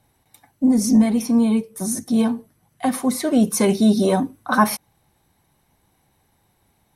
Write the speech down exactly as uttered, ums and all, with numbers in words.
Nezmer i tniri n teẓgi, afus ur yettergigi ɣef